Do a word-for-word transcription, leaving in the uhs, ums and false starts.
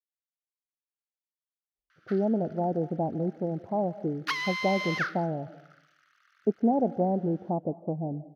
preeminent writers about nature and policy, has dived into fire. It's not a brand new topic for him.